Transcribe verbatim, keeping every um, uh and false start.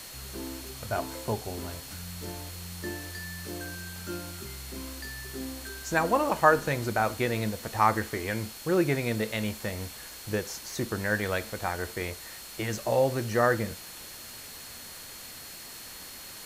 about focal length. So now, one of the hard things about getting into photography, and really getting into anything that's super nerdy like photography, is all the jargon.